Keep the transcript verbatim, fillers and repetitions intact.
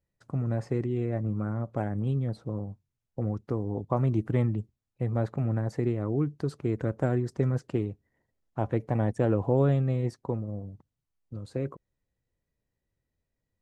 Es como una serie animada para niños o como todo family friendly. Es más como una serie de adultos que trata varios temas que afectan a veces a los jóvenes, como, no sé,